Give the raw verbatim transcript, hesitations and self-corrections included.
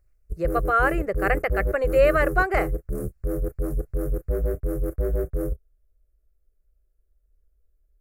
எப்ப பாரு இந்த கரண்ட கட் பண்ணிட்டேவா இருப்பாங்க?